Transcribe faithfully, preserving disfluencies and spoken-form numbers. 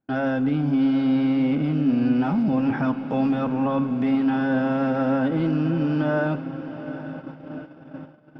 به إنه الحق من ربنا إنا